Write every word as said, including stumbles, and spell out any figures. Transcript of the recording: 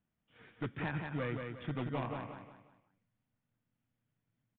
The pathway to the why.